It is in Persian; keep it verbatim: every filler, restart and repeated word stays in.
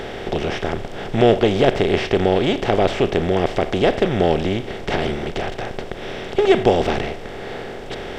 گذاشتم. موقعیت اجتماعی توسط موفقیت مالی تعیین می‌گردد. این یه باوره.